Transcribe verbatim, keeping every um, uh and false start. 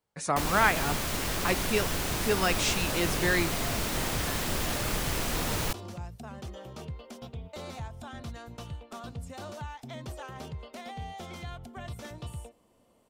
saw Mariah, I feel feel like she is very